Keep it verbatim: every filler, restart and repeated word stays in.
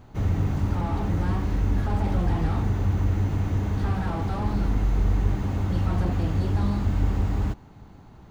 ก็ว่าเข้าใจตรงกันเนาะทางเราต้องมีความจำเป็นที่ต้อง